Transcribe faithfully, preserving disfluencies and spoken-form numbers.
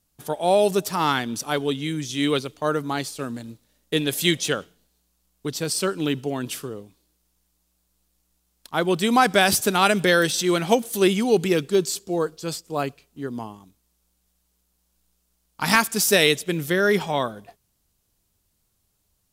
for all the times I will use you as a part of my sermon in the future, which has certainly borne true. I will do my best to not embarrass you, and hopefully you will be a good sport just like your mom. I have to say, it's been very hard